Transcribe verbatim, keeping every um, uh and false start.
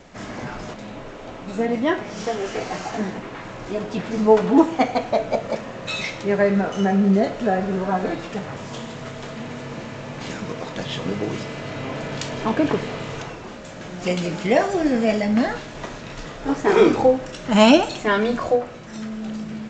Vous allez bien? Il y a un petit plume au bout. Il y aurait ma, ma minette là, elle ouvre avec. C'est un reportage sur le bruit. En quelque sorte. C'est des fleurs, vous avez à la main? Non, c'est un micro. Hein? C'est un micro.